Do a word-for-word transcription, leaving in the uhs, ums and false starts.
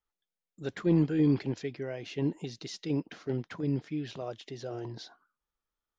The twin-boom configuration is distinct from twin fuselage designs.